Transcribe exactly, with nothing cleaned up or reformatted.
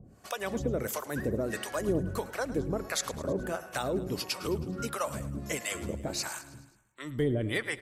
Acompañamos en la reforma integral de tu baño con grandes marcas como Roca, Tau, Duscholub y Grohe en Eurocasa. Ve la nieve